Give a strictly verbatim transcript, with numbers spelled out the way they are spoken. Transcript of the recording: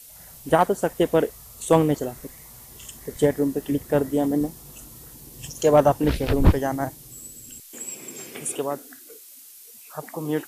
जा तो सकते पर सॉन्ग नहीं चला सकते। तो चैट रूम पे क्लिक कर दिया मैंने। उसके बाद अपने चैट रूम पे जाना है। उसके बाद आपको म्यूट